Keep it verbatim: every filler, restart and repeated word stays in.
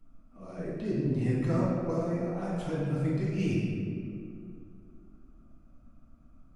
I didn't hiccup. Why, I've had nothing to eat.